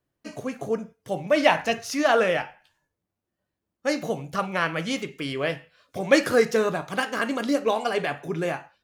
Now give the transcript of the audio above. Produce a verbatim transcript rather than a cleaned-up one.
คุยคุณผมไม่อยากจะเชื่อเลยอ่ะเฮ้ยผมทำงานมายี่สิบปีเว้ยผมไม่เคยเจอแบบพนักงานที่มันเรียกร้องอะไรแบบคุณเลยอ่ะ